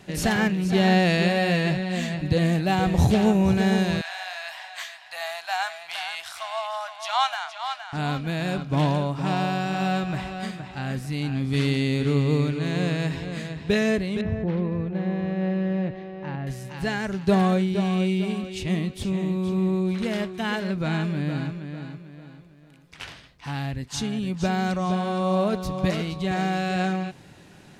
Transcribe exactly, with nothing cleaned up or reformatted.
سنگ دلم خونه دلم میخواد جانم همه با هم از این ویرونه بریم خونه از دردایی که توی قلبمه هرچی برات بگم